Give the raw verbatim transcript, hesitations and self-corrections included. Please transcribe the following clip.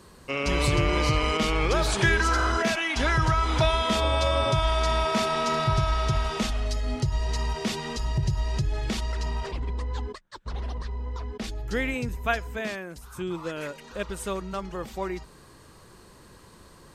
Let's get ready to rumble. Greetings, fight fans, to the episode number forty.